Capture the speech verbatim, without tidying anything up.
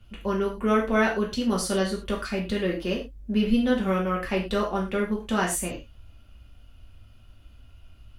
অনুগ্ৰৰ পৰা অতি মছলাযুক্ত খাদ্যলৈকে বিভিন্ন ধৰণৰ খাদ্য অন্তৰ্ভুক্ত আছে।